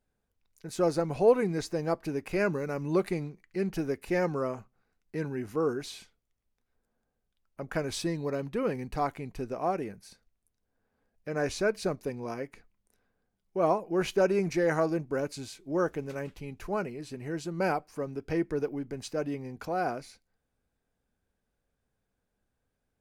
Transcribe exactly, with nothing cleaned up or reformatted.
And so as I'm holding this thing up to the camera and I'm looking into the camera in reverse, I'm kind of seeing what I'm doing and talking to the audience. And I said something like, well, we're studying J. Harlan Bretz's work in the nineteen twenties, and here's a map from the paper that we've been studying in class.